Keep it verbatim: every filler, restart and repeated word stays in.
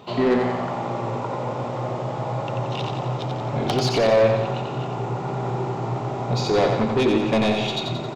Here. There's this guy. Let's see, I completely finished